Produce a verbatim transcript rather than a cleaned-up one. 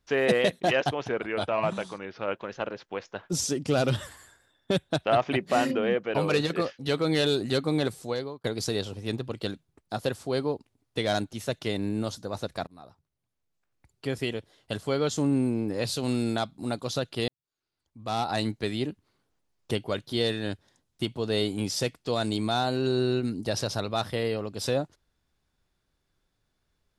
Sí, ya es como se rió Tabata con eso, con esa respuesta. Sí, claro. Estaba flipando, eh, pero Hombre, es, yo con, es- yo con el, yo con el fuego creo que sería suficiente porque el hacer fuego te garantiza que no se te va a acercar nada. Quiero decir, el fuego es un, es una, una cosa que va a impedir que cualquier tipo de insecto, animal, ya sea salvaje o lo que sea,